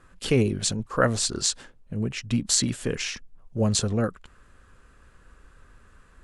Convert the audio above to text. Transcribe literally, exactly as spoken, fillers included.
caves and crevices in which deep-sea fish once had lurked.